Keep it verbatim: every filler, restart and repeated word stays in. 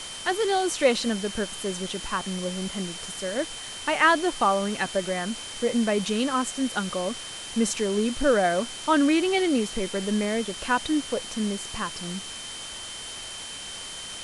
As an illustration of the purposes which a patent was intended to serve, I add the following epigram, written by Jane Austen's uncle, Mister Lee Perot, on reading in a newspaper the marriage of Captain Foote to Miss Patten.